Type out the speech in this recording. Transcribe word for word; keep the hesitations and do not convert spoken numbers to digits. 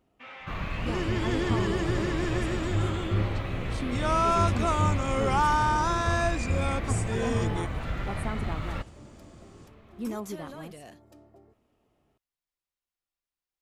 You're gonna rise up singing. That sounds about right. You know who that was.